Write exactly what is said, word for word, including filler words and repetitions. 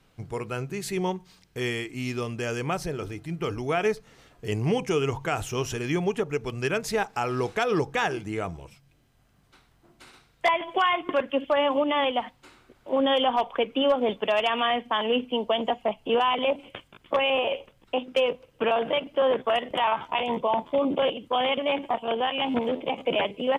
Importantísimo, eh, y donde además en los distintos lugares, en muchos de los casos, se le dio mucha preponderancia al local local, digamos. Tal cual, porque fue una de las, uno de los objetivos del programa de San Luis cincuenta Festivales, fue este proyecto de poder trabajar en conjunto y poder desarrollar las industrias creativas